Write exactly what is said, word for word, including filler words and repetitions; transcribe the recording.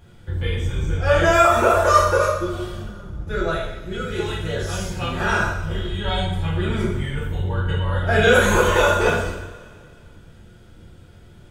Faces and I know! They're like, you feel like you're uncovering, yeah. you're, you're uncovering this beautiful work of art. I know!